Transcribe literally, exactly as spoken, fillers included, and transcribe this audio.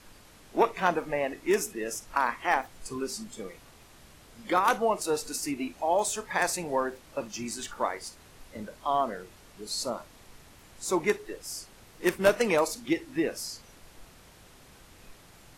What kind of man is this? I have to listen to him. God wants us to see the all-surpassing worth of Jesus Christ and honor the Son. So get this. If nothing else, get this.